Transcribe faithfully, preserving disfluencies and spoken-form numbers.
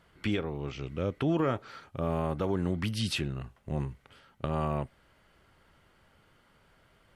первого же, да, тура довольно убедительно он